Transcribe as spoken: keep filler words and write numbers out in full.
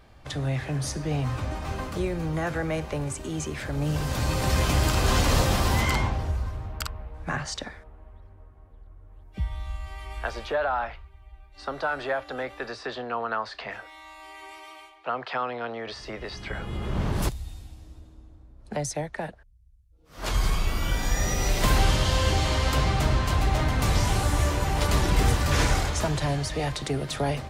Away from Sabine. You never made things easy for me, Master. As a Jedi, sometimes you have to make the decision no one else can. But I'm counting on you to see this through. Nice haircut. Sometimes we have to do what's right.